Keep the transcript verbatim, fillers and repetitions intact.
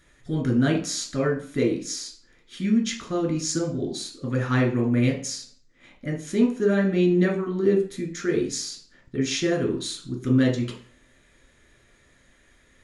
On the night's starred face huge cloudy symbols of a high romance, and think that I may never live to trace their shadows with the magic